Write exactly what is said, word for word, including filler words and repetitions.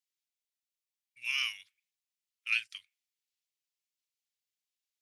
Wow, alto.